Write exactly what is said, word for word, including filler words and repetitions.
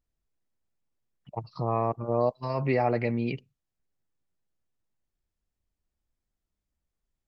يا خرابي على جميل.